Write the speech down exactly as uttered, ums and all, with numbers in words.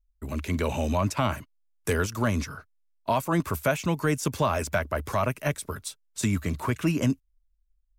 everyone can go home on time. There's Grainger, offering professional-grade supplies backed by product experts so you can quickly and